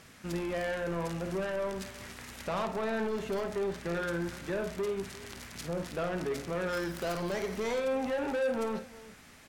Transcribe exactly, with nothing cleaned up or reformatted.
in the air and on the ground. Stop wearing those short-tail skirts, just be those darn big furs. That'll make a change in business.